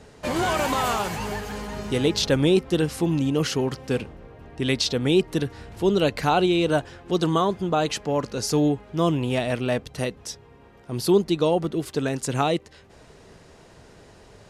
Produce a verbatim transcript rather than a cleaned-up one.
Die letzten Meter von Nino Schurter. Die letzten Meter von einer Karriere, die der Mountainbikesport so noch nie erlebt hat. Am Sonntagabend auf der Lenzerheide